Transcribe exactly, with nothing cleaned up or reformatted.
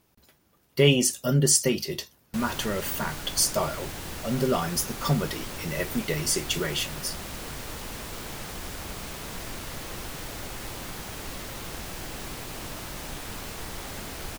Day's understated, matter-of-fact style underlines the comedy in everyday situations.